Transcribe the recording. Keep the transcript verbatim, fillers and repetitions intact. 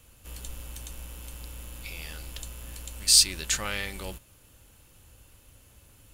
And we see the triangle